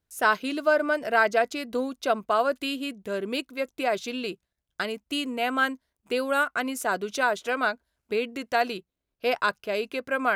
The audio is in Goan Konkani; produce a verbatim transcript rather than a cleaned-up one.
साहिलवर्मन राजाची धूव चंपावती ही धर्मीक व्यक्ती आशिल्ली आनी ती नेमान देवळां आनी साधूच्या आश्रमांक भेट दिताली हे आख्यायिके प्रमाण.